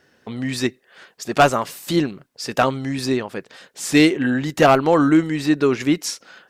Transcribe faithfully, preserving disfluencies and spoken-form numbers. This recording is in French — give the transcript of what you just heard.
un musée. Ce n'est pas un film, c'est un musée en fait. C'est littéralement le musée d'Auschwitz